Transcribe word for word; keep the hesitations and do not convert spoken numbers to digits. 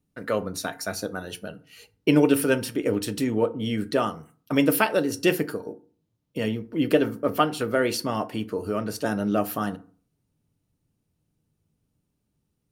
at Goldman Sachs Asset Management in order for them to be able to do what you've done? I mean, the fact that it's difficult, you know, you, you get a, a bunch of very smart people who understand and love finance.